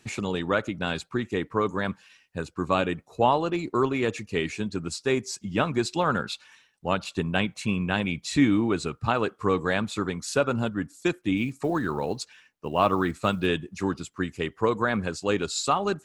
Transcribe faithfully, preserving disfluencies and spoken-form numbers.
nationally recognized pre-K program has provided quality early education to the state's youngest learners. Launched in nineteen ninety-two as a pilot program serving seven hundred fifty four-year-olds, the lottery-funded Georgia's pre-K program has laid a solid